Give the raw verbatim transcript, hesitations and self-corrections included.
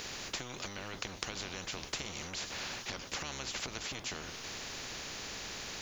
two American presidential teams have promised for the future.